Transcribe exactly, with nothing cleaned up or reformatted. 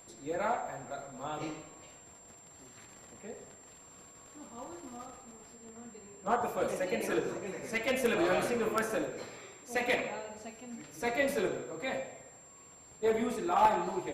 Era and Mark. Okay? So how is Mark not Not the first, second syllable. Second syllable, you are using the first syllable. Second. Second syllable, okay? They have used la and lu here.